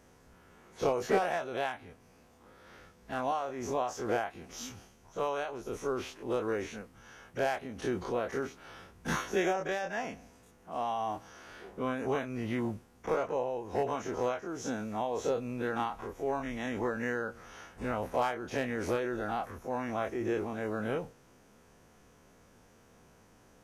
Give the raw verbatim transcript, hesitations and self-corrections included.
So it's got to have the vacuum. And a lot of these lost their vacuums. So that was the first alliteration of vacuum tube collectors. They got a bad name. Uh, when, when you put up a whole, whole bunch of collectors and all of a sudden they're not performing anywhere near, you know, five or ten years later, they're not performing like they did when they were new.